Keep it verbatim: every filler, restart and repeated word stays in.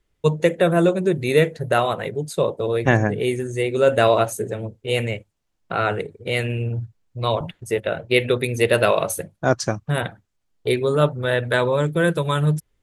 প্রত্যেকটা ভ্যালু কিন্তু ডিরেক্ট দেওয়া নাই, বুঝছো তো? হ্যাঁ হ্যাঁ। এই যে যেগুলা দেওয়া আছে যেমন N A R N not, যেটা গেট ডোপিং যেটা দেওয়া আছে, আচ্ছা। হ্যাঁ, এগুলা ব্যবহার করে তোমার হচ্ছে